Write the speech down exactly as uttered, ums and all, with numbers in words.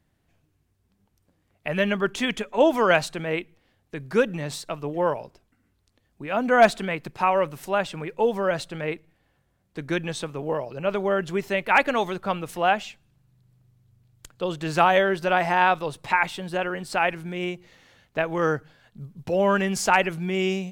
And then number two, to overestimate the goodness of the world. We underestimate the power of the flesh and we overestimate the goodness of the world. In other words, we think, I can overcome the flesh. Those desires that I have, those passions that are inside of me, that were born inside of me